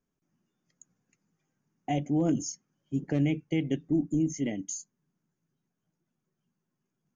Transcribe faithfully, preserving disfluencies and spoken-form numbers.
At once he connected the two incidents.